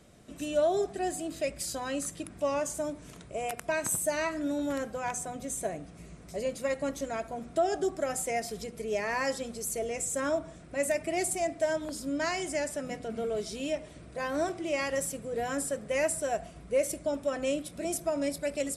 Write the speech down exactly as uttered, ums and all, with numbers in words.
E outras infecções que possam é, passar numa doação de sangue. A gente vai continuar com todo o processo de triagem, de seleção, mas acrescentamos mais essa metodologia para ampliar a segurança dessa, desse componente, principalmente para aqueles